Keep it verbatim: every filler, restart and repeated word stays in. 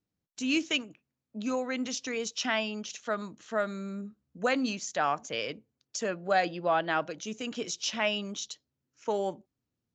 do you think your industry has changed from from when you started to where you are now? But do you think it's changed for